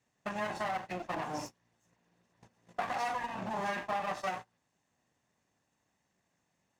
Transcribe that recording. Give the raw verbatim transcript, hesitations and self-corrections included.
nangyari sa ating panahon. Nakaaraw ng buhay para sa